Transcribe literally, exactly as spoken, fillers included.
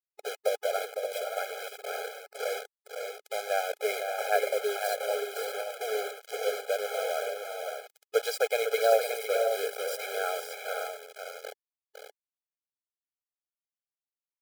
But just like anything else, it's a house.